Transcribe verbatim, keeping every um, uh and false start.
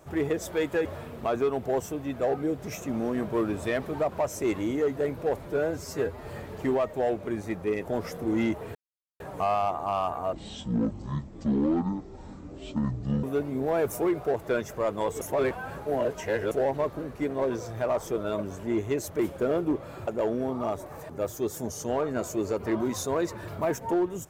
Respeita, mas eu não posso de dar o meu testemunho, por exemplo, da parceria e da importância que o atual presidente construir a, a, a sua vitória, sem dúvida nenhuma, foi importante para nós. Eu falei com a forma com que nós relacionamos, de respeitando cada uma das suas funções, nas suas atribuições, mas todos